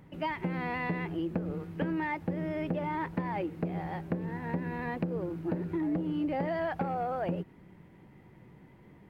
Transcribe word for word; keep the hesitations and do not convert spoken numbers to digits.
Itu mata jaya aku, ini dah oi.